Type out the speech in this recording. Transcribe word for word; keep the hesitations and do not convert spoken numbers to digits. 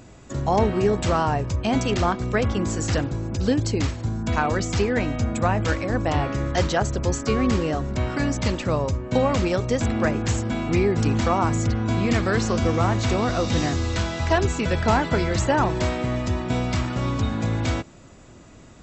all-wheel drive, anti-lock braking system, Bluetooth, power steering, driver airbag, adjustable steering wheel, cruise control, four-wheel disc brakes, rear defrost, universal garage door opener. Come see the car for yourself.